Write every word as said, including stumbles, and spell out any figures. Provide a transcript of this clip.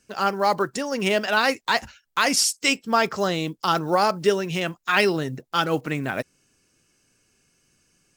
on Robert Dillingham, and I I I staked my claim on Rob Dillingham Island on opening night.